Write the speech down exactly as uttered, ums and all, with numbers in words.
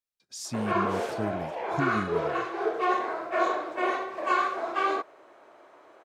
see more clearly who we really are.